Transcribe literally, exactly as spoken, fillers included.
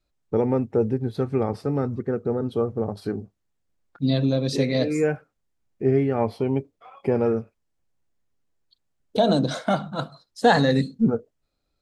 طالما انت اديتني سؤال في العاصمة هديك انا كمان سؤال في العاصمة. يلا يا باشا، ايه جاهز. هي ايه هي عاصمة كندا؟ كندا. سهلة دي.